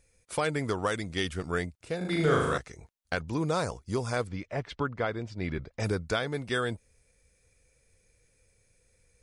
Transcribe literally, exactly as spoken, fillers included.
Finding the right engagement ring can be nerve-wracking. At Blue Nile, you'll have the expert guidance needed and a diamond guarantee.